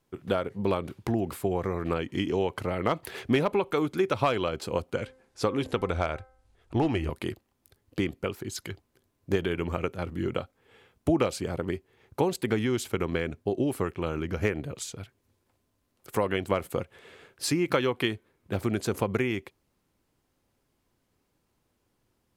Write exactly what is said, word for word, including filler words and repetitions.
där bland plogfårorna i åkrarna. Men jag har plockat ut lite highlights åt er. Så lyssna på det här. Lumijoki, pimpelfiske. Det är det de har att erbjuda. Pudasjärvi, konstiga ljusfenomen och oförklarliga händelser. Fråga inte varför. Sikajoki, det har funnits en fabrik